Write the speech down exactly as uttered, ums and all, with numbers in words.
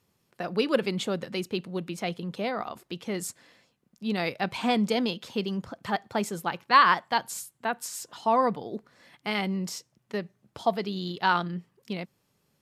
that we would have ensured that these people would be taken care of, because, you know, a pandemic hitting p- places like that, that's that's horrible. And the poverty, um, you know,